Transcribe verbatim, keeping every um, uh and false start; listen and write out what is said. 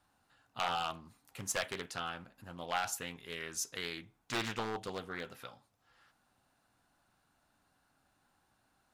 um, consecutive time. And then the last thing is a digital delivery of the film.